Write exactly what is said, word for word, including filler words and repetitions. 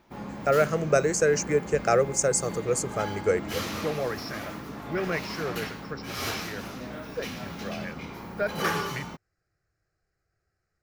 قرار همون بلایی سرش بیاد که قرار بود سر سانتا کلاس و فامیلی گای بیاد. Don't worry, Santa. We'll make sure there's a Christmas this year. Thank you, Brian. That brings me